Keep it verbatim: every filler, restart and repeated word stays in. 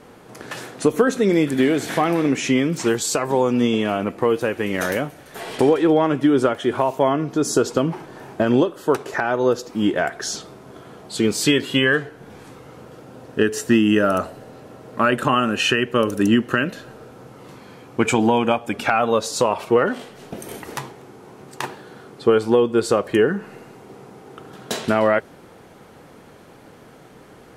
So the first thing you need to do is find one of the machines. There's several in the, uh, in the prototyping area. But what you'll want to do is actually hop on to the system and look for Catalyst E X. So you can see it here. It's the uh, icon in the shape of the U-print, which will load up the Catalyst software. So I just load this up here. Now we're actually